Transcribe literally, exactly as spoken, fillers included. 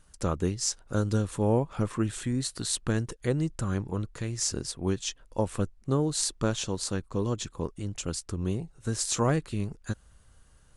studies and therefore have refused to spend any time on cases which offered no special psychological interest to me. The striking